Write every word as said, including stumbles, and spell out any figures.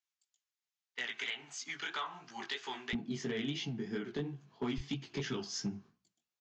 Der Grenzübergang wurde von den israelischen Behörden häufig geschlossen.